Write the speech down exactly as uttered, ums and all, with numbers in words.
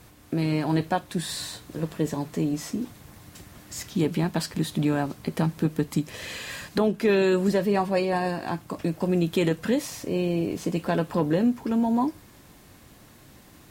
Mais on n'est pas tous représentés ici, ce qui est bien parce que le studio est un peu petit. Donc, euh, vous avez envoyé un, un, un communiqué de presse et c'était quoi le problème pour le moment?